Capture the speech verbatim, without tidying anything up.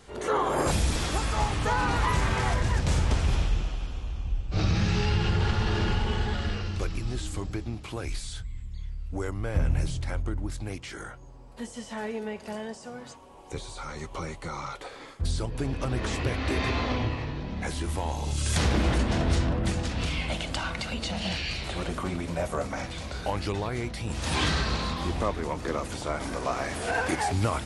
But in this forbidden place, where man has tampered with nature... This is how you make dinosaurs? This is how you play God. Something unexpected has evolved. They can talk to each other. To a degree we never imagined. On July eighteenth... You probably won't get off this island alive. It's not